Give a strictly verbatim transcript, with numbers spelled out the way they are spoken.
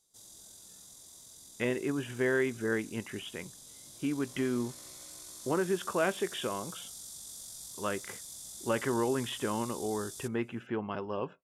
And it was very, very interesting. He would do one of his classic songs, like Like a Rolling Stone or To Make You Feel My Love.